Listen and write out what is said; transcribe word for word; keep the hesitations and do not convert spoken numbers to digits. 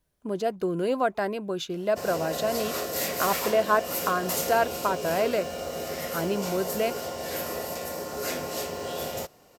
म्हज्या दोनूय वटांनी बशिल्ल्या प्रवाशांनी आपले हात आंचकार पातळायले आनी मदले